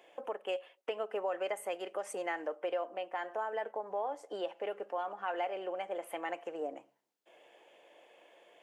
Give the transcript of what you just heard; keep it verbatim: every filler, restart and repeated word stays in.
porque tengo que volver a seguir cocinando, pero me encantó hablar con vos y espero que podamos hablar el lunes de la semana que viene.